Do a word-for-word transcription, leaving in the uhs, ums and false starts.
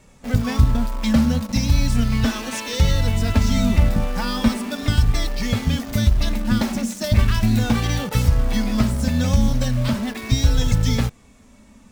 Remember in the days when I was scared to touch you, how I spent my day dreaming, waking how to say I love you. You must have known that I had feelings deep.